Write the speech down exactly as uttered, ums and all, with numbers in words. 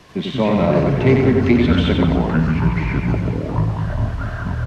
is sawn out of a tapered piece of sycamore.